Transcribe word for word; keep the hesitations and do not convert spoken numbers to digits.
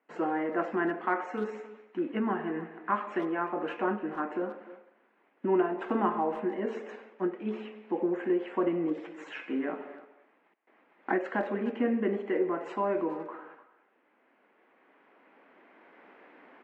sei, dass meine Praxis, die immerhin achtzehn Jahre bestanden hatte, nun ein Trümmerhaufen ist und ich beruflich vor dem Nichts stehe. Als Katholikin bin ich der Überzeugung,